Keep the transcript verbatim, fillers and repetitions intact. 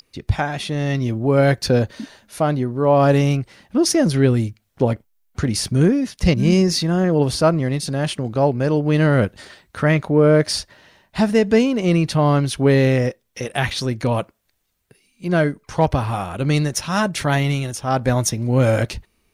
your passion, your work to fund your writing. It all sounds really like pretty smooth. Ten years, you know, all of a sudden you're an international gold medal winner at Crankworx. Have there been any times where it actually got, you know, proper hard? I mean, it's hard training and it's hard balancing work.